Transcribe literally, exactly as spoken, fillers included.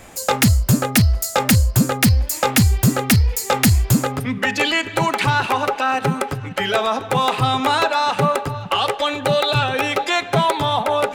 बिजली टूठा हो तारू दिलवा पर हमारा हो अपन डोलाई के कम हो